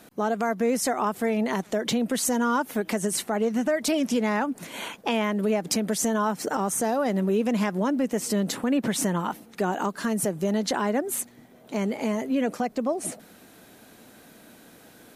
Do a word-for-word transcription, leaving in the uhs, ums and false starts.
A lot of our booths are offering at thirteen percent off because it's Friday the thirteenth, you know, and we have ten percent off also. And we even have one booth that's doing twenty percent off. Got all kinds of vintage items and, and you know, collectibles.